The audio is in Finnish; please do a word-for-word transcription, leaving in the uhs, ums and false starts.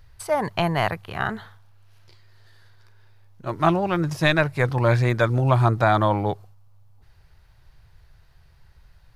sen energian? No mä luulen, että se energia tulee siitä, että mullahan tää on ollut